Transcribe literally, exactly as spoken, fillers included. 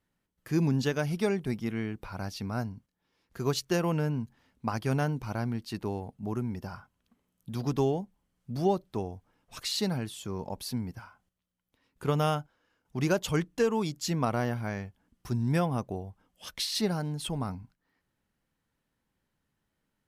그 문제가 해결되기를 바라지만 그것이 때로는 막연한 바람일지도 모릅니다. 누구도 무엇도 확신할 수 없습니다. 그러나 우리가 절대로 잊지 말아야 할 분명하고 확실한 소망,